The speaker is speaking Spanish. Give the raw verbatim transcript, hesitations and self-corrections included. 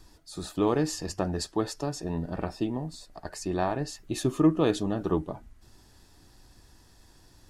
Sus flores están dispuestas en racimos axilares y su fruto es una drupa.